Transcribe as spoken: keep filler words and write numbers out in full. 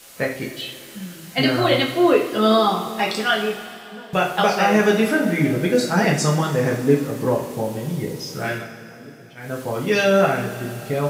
package. And the food, and the food. Oh, I cannot live. But but I have a different view, you know, because I am someone that have lived abroad for many years, right? I lived in China for a year, I have been in K L